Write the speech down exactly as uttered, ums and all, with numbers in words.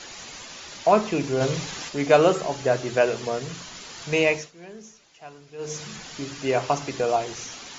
All children, regardless of their development, may experience challenges if they are hospitalized.